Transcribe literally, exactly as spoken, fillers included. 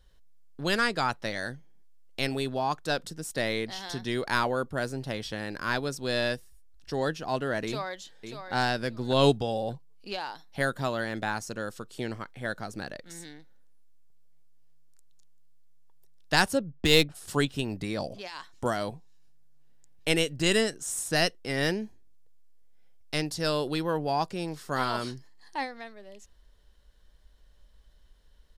when I got there and we walked up to the stage uh-huh. to do our presentation, I was with George Alderetti. George. George. Uh, the global yeah. hair color ambassador for Kuhn Hair Cosmetics. Mm-hmm. That's a big freaking deal. Yeah. Bro. And it didn't set in until we were walking from... Oh, I remember this.